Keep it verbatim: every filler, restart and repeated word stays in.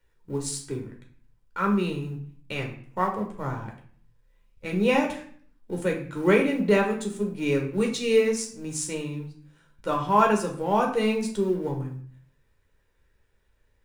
with spirit. I mean, and proper pride. And yet, with a great endeavor to forgive, which is, meseems, the hardest of all things to a woman.